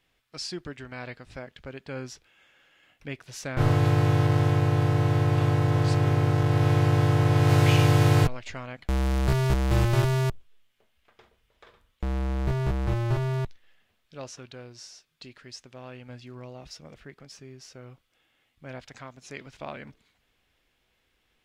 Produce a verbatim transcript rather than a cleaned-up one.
a super dramatic effect, but it does make the sound more smooth, electronic. It also does decrease the volume as you roll off some of the frequencies, so you might have to compensate with volume.